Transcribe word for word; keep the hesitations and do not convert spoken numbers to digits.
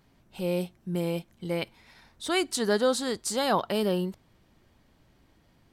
黑、没、嘞，所以指的就是只要有 A 的音，